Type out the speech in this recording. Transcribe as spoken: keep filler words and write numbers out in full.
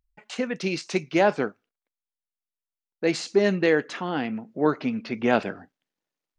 activities together. They spend their time working together.